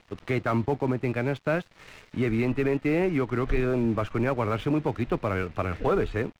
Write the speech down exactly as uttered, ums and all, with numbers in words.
que tampoco meten canastas, y evidentemente yo creo que en Baskonia guardarse muy poquito para el, para el jueves, ¿eh?